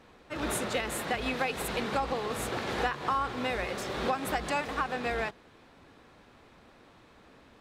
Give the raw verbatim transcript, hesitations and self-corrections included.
I would suggest that you race in goggles that aren't mirrored, ones that don't have a mirror.